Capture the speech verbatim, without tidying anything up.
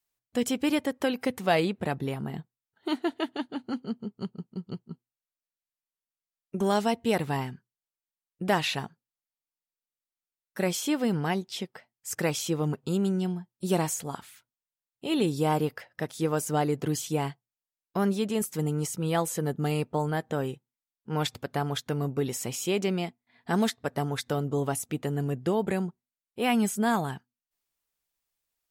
то теперь это только твои проблемы. Глава первая. Даша. Красивый мальчик с красивым именем Ярослав. Или Ярик, как его звали друзья. Он единственный не смеялся над моей полнотой. Может, потому что мы были соседями, а может, потому что он был воспитанным и добрым. Я не знала.